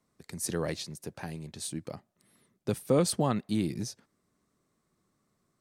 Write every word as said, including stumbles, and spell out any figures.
the considerations to paying into super. The first one is